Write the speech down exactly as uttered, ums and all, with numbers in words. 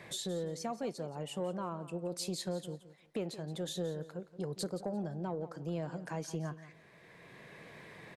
是消费者来说，那如果汽车主变成就是可有这个功能，那我肯定也很开心啊。